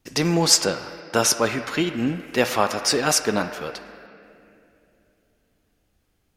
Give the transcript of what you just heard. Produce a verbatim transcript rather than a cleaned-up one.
dem Muster, dass bei Hybriden der Vater zuerst genannt wird.